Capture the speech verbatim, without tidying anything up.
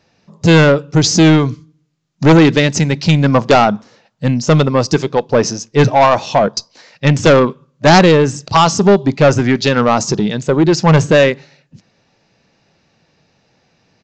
to pursue really advancing the kingdom of God in some of the most difficult places is our heart. And so that is possible because of your generosity. And so we just want to say